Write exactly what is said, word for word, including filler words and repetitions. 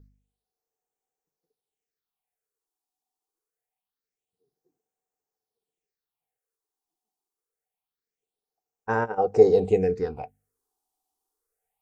Ah, ok, entiendo, entiendo.